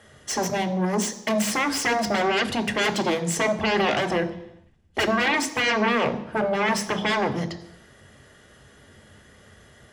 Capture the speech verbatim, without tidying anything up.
his name was, and so sends my lofty tragedy in some part or other, that knowest thou well who knowest the whole of it.